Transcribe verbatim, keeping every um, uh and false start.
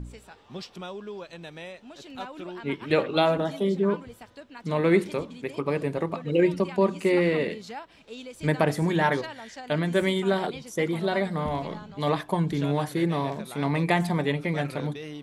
Y yo, la verdad es que yo no lo he visto, disculpa que te interrumpa, no lo he visto porque me pareció muy largo. Realmente a mí las series largas no, no las continúo así, no, si no me engancha me tienen que enganchar mucho.